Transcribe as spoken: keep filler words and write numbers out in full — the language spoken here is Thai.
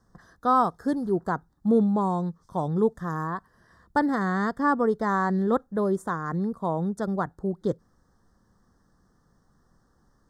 ก็ขึ้นอยู่กับมุมมองของลูกค้าปัญหาค่าบริการรถโดยสารของจังหวัดภูเก็ต